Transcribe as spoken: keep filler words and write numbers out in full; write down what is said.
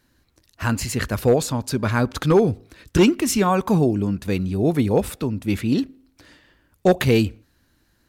Haben Sie sich den Vorsatz überhaupt genommen? Trinken Sie Alkohol und wenn ja, wie oft und wie viel? Okay.